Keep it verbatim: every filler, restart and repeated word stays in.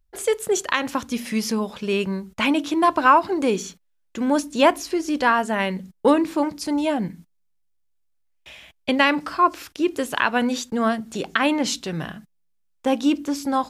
Du kannst jetzt nicht einfach die Füße hochlegen. Deine Kinder brauchen dich. Du musst jetzt für sie da sein und funktionieren. In deinem Kopf gibt es aber nicht nur die eine Stimme. Da gibt es noch